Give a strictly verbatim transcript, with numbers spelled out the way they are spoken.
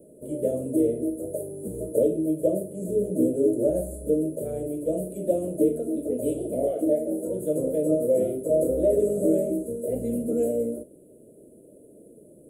Down there, when me donkey's in the middle grass, don't tie me donkey down there, cause if it ain't hard, that will jump and break. Let him break, let him break.